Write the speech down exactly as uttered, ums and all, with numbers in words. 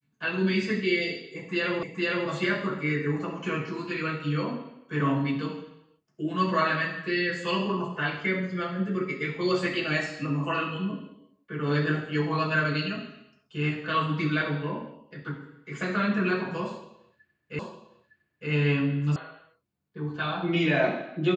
Algo me dice que este ya lo, este ya lo conocías porque te gustan mucho los shooters igual que yo, pero a mi top uno probablemente solo por nostalgia principalmente, porque el juego sé que no es lo mejor del mundo, pero es de los que yo jugué cuando era pequeño, que es Call of Duty Black Ops dos. Espe- Exactamente Black Ops dos. Eh, no sé, ¿te gustaba? Mira, yo